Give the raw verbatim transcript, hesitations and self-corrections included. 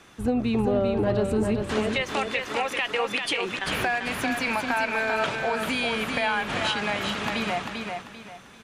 Zâmbim, Zâmbim în această zi. Sunteți foarte frumos ca de obicei. Să ne simțim măcar o zi pe an și noi bine, bine, bine.